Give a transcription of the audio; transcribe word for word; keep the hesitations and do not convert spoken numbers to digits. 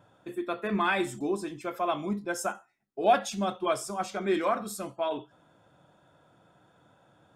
ter feito até mais gols. A gente vai falar muito dessa ótima atuação, acho que a melhor do São Paulo